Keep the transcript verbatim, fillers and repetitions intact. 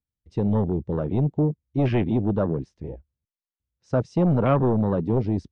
новую половинку и живи в удовольствие. Совсем нравы у молодежи испортились.